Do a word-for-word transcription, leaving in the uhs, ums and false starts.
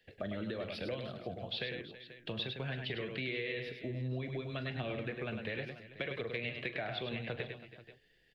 Español de Barcelona, con José. Entonces, pues Ancelotti es un muy buen manejador de planteles, pero creo que en este caso, en esta temporada,